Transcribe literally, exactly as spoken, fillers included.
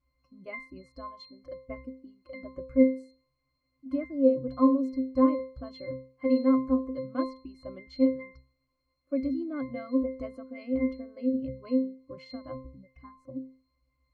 can guess the astonishment of Bécafigue and of the prince. Gallier would almost have died of pleasure had he not thought that it must be some enchantment. For did he not know that Desirée and her lady-in-waiting were shut up in the castle?